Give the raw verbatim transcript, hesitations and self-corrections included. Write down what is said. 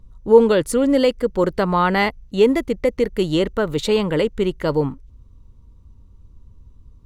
உங்கள் சூழ்நிலைக்கு பொருத்தமான எந்த திட்டத்திற்கு ஏற்ப விஷயங்களை பிரிக்கவும்.